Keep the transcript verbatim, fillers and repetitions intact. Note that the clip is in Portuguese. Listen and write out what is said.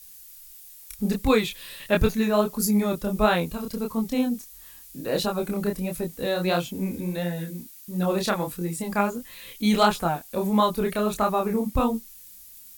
Depois, a patrulha dela cozinhou também, estava toda contente, achava que nunca tinha feito, aliás, n- n- não a deixavam fazer isso em casa, e lá está, houve uma altura que ela estava a abrir um pão,